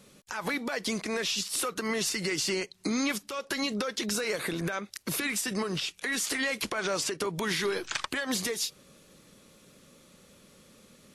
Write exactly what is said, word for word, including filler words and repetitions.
А вы, батенька, на шестисотом Мерседесе не в тот анекдотик заехали, да? Феликс Эдмундович, расстреляйте, пожалуйста, этого буржуя. Прямо здесь.